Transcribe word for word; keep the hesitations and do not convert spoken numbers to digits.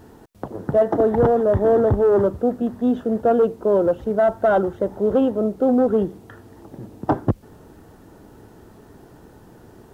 Quel fogliolo, volo, volo, tout petit sunt à l'école, si va pas, lo se courir, vont tout mourir.